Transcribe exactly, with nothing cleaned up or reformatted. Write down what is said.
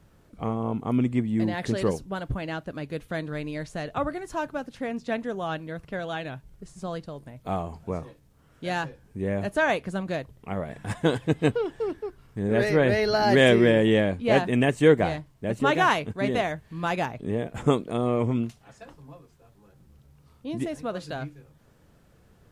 Um, I'm going to give you And actually, control. I just want to point out that my good friend Rainier said, oh, we're going to talk about the transgender law in North Carolina. This is all he told me. Oh, well. That's yeah. That's yeah. That's all right, because I'm good. All right. yeah, that's Ray, right. Ray lied yeah, to Ray, yeah. yeah. That, and that's your guy. Yeah. That's, that's your my guy, guy right yeah. there. My guy. Yeah. um, I said some other stuff. You didn't say some other stuff.